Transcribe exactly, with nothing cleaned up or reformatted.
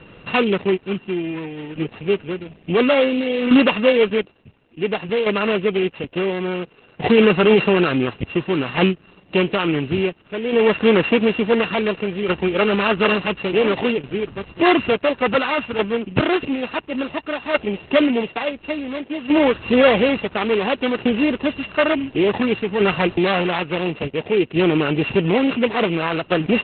حل اخوي انتوا نتخذوك زاد والله لي بحذايا زاد لي بحذايا معناها زاد يتشكاو انا اخوي النفرين شو نعمل يا اختي شوفوا لنا حل كان تاع المنزيه خلينا وصلونا شوف نشوفوا لنا حل الخنزير اخوي رانا معذر رانا حد شغال يا اخوي كبير بس فرصه تلقى بالعشره بالرسمي حتى من الحقره حاكم تكلموا مش تعيط شيء ما تنجموش يا هيك تعملها هات ما الخنزير كيفاش تقرب يا اخوي شوفوا لنا حل والله لا عذر انت يا اخوي انا ما عنديش خدمه ونخدم ارضنا على الاقل